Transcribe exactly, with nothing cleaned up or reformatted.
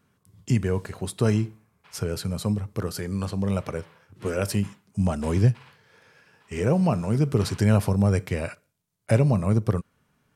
Y veo que justo ahí se ve así una sombra, pero se ve una sombra en la pared. Pero era así, humanoide. Era humanoide, pero sí tenía la forma de que... Era humanoide, pero